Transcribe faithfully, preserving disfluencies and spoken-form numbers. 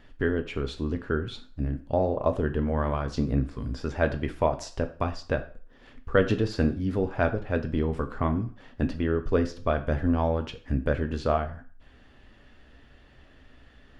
spirituous liquors, and all other demoralizing influences had to be fought step by step. Prejudice and evil habit had to be overcome and to be replaced by better knowledge and better desire.